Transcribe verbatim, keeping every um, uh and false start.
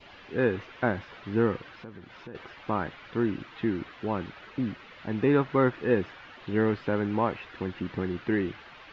is S zero seven six five three two one E and date of birth is zero seven March twenty twenty-three.